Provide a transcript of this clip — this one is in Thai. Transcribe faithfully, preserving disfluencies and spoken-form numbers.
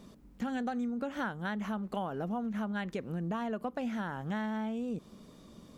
ถ้างั้นตอนนี้มึงก็หางานทำก่อนแล้วพอมึงทำงานเก็บเงินได้แล้วก็ไปหาไง